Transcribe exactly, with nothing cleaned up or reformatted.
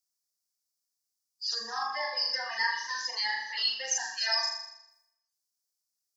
Su nombre rinde homenaje al general Felipe Santiago